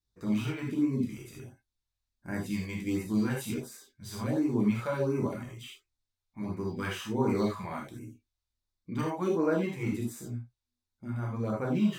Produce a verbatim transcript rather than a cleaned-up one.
Там жили три медведя. Один медведь был отец, звали его Михаил Иванович. Он был большой и лохматый. Другой была медведица. Она была поменьше